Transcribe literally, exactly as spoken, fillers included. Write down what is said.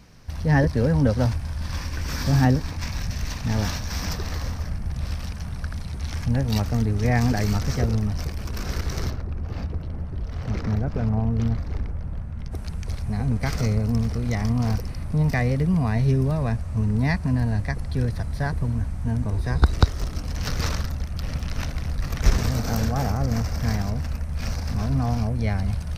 chứ hai lít rưỡi không được đâu, có hai lít nè bà. Đấy, mà con điều gan nó đầy mặt cái chân luôn nè, mực này rất là ngon luôn nha. Nãy mình cắt thì tôi dặn là những cây đứng ngoài hiu quá bạn, mình nhát nên là cắt chưa sạch sáp luôn nè, nên còn sáp. Quá đã luôn, hai ổ, ổ non ổ dài.